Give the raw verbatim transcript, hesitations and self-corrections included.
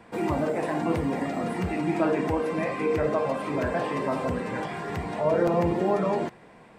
mother के sample related positive, जिनकी कल रिपोर्ट्स में एक लड़का पॉजिटिव आया था छः साल का बच्चा, और वो लोग